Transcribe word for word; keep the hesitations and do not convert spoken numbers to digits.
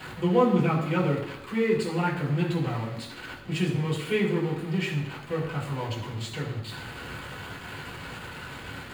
The one without the other creates a lack of mental balance, which is the most favorable condition for a pathological disturbance.